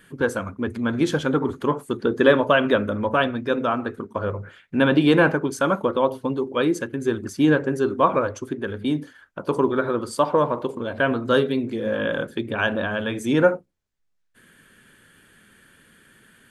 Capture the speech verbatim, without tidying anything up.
شوف يا سمك، ما ما تجيش عشان تاكل تروح في تلاقي مطاعم جامده، المطاعم الجامده عندك في القاهره، انما تيجي هنا هتاكل سمك وهتقعد في فندق كويس، هتنزل البسين، هتنزل البحر، هتشوف الدلافين، هتخرج رحله بالصحراء، هتخرج هتعمل دايفنج آه، في على على جزيره.